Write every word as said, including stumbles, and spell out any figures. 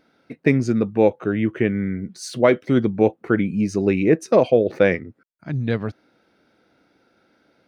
things in the book, or you can swipe through the book pretty easily. It's a whole thing. I never